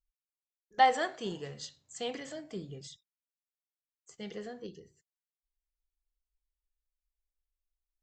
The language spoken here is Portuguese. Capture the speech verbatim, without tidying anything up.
Das antigas. Sempre as antigas. Sempre as antigas.